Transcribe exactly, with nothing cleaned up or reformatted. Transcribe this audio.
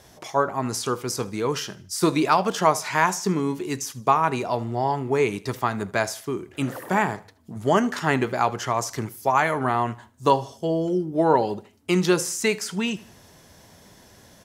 part on the surface of the ocean. So the albatross has to move its body a long way to find the best food. In fact, one kind of albatross can fly around the whole world in just six weeks.